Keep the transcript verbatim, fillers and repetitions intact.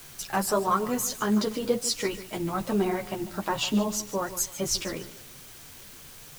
as the longest undefeated streak in North American professional sports history.